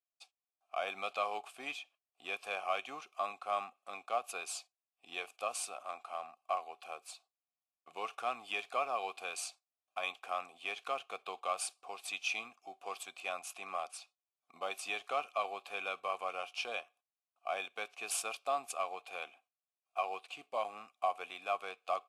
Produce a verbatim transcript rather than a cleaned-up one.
Այլ մտահոգվիր, եթե հարյուր անգամ ընկած ես և տասը անգամ աղոթած։ Որքան երկար աղոթես, այնքան երկար կտոկաս փորձիչին ու փորձությանց դիմաց, բայց երկար աղոթելը բավարար չէ, այլ պետք է սրտանց աղոթել։ Աղոթքի պահուն ավելի լավ է տաք